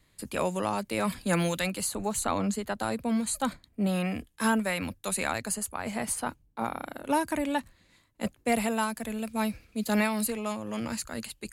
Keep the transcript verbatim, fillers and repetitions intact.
ja ovulaatio ja muutenkin suvussa on sitä taipumusta, niin hän vei mut tosi aikaisessa vaiheessa ää, lääkärille, että perhelääkärille vai mitä ne on silloin ollut noissa kaikissa